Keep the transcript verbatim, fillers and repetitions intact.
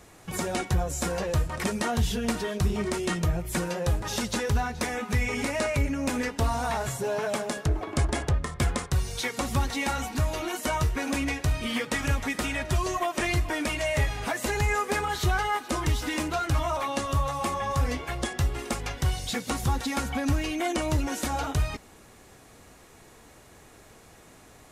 Ce poți face azi nu lăsa pe mâine. Eu te vreau pe tine, tu mă vrei pe mine. Hai să ne iubim așa cum știm doar noi. Ce poți face azi pe mâine nu lăsa.